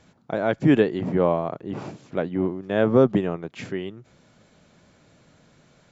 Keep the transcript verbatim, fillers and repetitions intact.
I I feel that if you are if like you never been on a train